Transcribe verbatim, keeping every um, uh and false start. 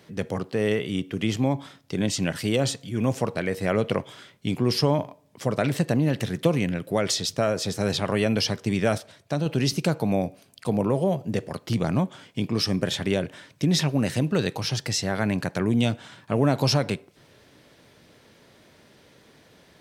Deporte y turismo tienen sinergias y uno fortalece al otro. Incluso fortalece también el territorio en el cual se está, se está desarrollando esa actividad, tanto turística como, como luego deportiva, ¿no? Incluso empresarial. ¿Tienes algún ejemplo de cosas que se hagan en Cataluña? ¿Alguna cosa que